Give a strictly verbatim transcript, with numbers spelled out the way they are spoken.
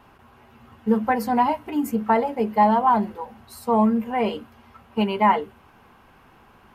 Los personajes principales de cada bando son Rey, Gral.